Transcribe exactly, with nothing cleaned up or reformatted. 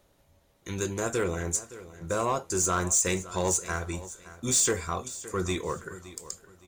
In the Netherlands, Bellot designed Saint Paul's Abbey, Oosterhout, for the order.